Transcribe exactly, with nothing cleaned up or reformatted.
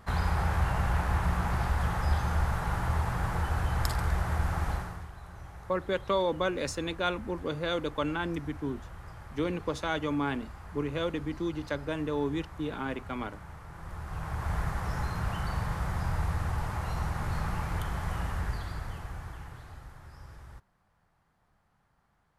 hol pettowo bal e Sénégal ɓurɗo heewde ko nanni bituuji joni ko Sadio Mané ɓuri heewde bituuji caggal nde o wirti Henri Camara.